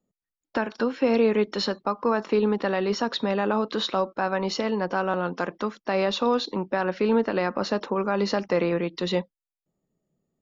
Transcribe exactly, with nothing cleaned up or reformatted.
Tartu Fairy-üritused pakuvad filmidele lisaks meelelahutust laupäevani sel nädalal on Tartu täies hoos ning peale filmide leiab aset hulgaliselt eriüritusi.